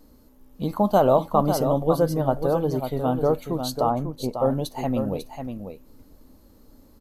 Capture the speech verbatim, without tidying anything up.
Il compte alors Il parmi compte ses alors, nombreux parmi admirateurs les écrivains Gertrude Stein et Ernest Hemingway.